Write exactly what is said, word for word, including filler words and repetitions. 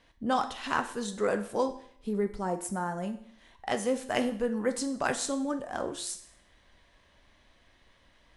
"Not half as dreadful," he replied, smiling, "as if they had been written by someone else."